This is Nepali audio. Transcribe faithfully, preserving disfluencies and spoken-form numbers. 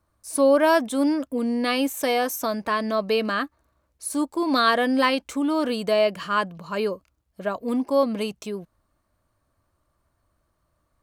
सोह्र जुन उन्नाइस सय सन्तानब्बेमा सुकुमारनलाई ठुलो हृदयाघात भयो र उनको मृत्यु